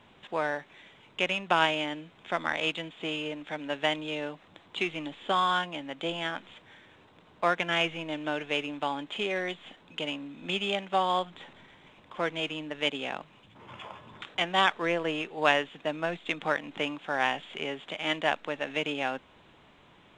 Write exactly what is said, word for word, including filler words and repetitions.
for getting buy-in from our agency and from the venue, choosing a song and the dance, organizing and motivating volunteers, getting media involved, coordinating the video. And that really was the most important thing for us, is to end up with a video